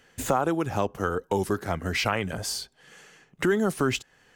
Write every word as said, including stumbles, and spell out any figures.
thought it would help her overcome her shyness. During her first